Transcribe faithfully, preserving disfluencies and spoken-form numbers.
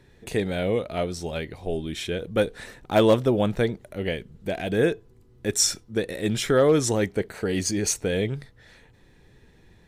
came out, I was like, holy shit. But I love the one thing. Okay, the edit, it's the intro is like the craziest thing.